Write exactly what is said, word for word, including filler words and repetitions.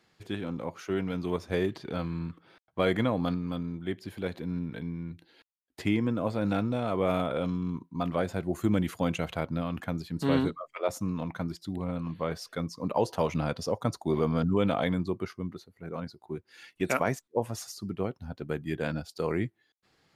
Richtig und auch schön, wenn so was hält, ähm, weil genau, man man lebt sich vielleicht in in Themen auseinander, aber, ähm, man weiß halt, wofür man die Freundschaft hat, ne, und kann sich im Zweifel Mhm. immer verlassen und kann sich zuhören und weiß ganz und austauschen halt. Das ist auch ganz cool. Wenn man nur in der eigenen Suppe schwimmt, ist das vielleicht auch nicht so cool. Jetzt Ja. weiß ich auch, was das zu bedeuten hatte bei dir, deiner Story.